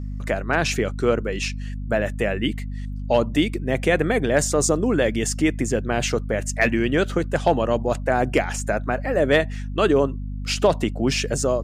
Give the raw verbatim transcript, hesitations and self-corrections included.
akár másfél körbe is beletellik, addig neked meg lesz az a nulla egész két másodperc előnyöd, hogy te hamarabb adtál gázt. Tehát már eleve nagyon statikus ez a